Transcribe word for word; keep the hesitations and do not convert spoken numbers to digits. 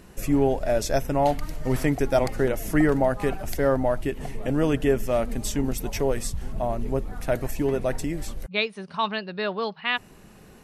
fuel as ethanol, and we think that that'll create a freer market, a fairer market, and really give uh, consumers the choice on what type of fuel they'd like to use. Gates is confident the bill will pass.